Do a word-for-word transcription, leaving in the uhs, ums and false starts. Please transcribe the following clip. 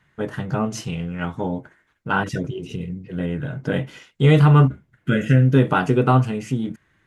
会弹钢琴，然后拉小提琴之类的。对，因为他们本身对把这个当成是一